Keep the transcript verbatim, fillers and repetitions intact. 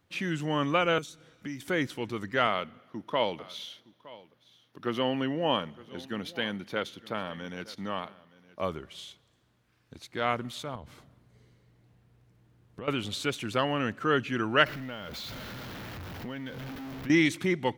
choose one. Let us be faithful to the God who called us. Because only one is going to stand the test of time, and it's not others. It's God himself. Brothers and sisters, I want to encourage you to recognize when these people